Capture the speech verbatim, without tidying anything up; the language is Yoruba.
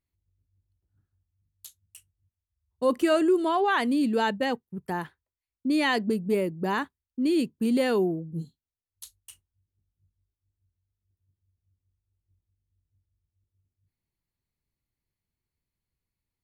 Òkè Olúmọ wà ní ìlú Abẹ́òkúta ní agbègbè Ẹ̀gbá ní ìpínlẹ̀ Ògùn.